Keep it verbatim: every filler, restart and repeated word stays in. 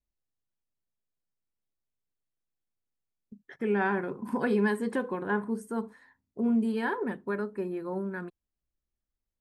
Claro, oye, me has hecho acordar justo un día, me acuerdo que llegó un amigo